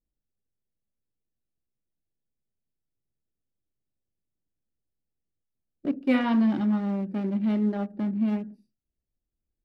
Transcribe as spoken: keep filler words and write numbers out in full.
Leg gerne einmal deine Hände auf dein Herz.